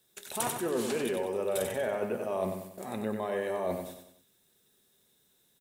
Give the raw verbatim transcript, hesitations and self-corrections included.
popular video that I had um, under my uh,